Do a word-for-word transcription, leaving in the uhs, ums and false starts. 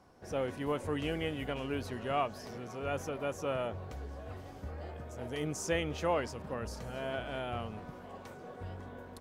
So if you vote for union, you're going to lose your jobs. So that's a, that's a, it's an insane choice, of course. Uh, um,